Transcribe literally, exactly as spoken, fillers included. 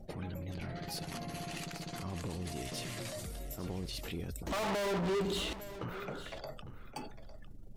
Больно мне нравится. Обалдеть. Обалдеть приятно. Обалдеть.